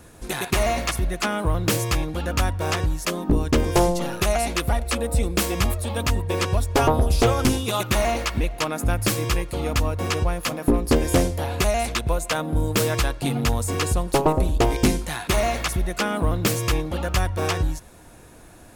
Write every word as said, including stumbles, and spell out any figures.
Yes, we they can't run this thing with the bad bodies, nobody feature. Yeah. See the vibe to the tune, they move to the groove, baby, bust down, show me your yeah. Make one start to the break your body, the wine from the front to the center. Yeah. See the bust that move, where you're talking more, see the song to the beat, we enter. Yeah. We they can't run this thing with the bad bodies.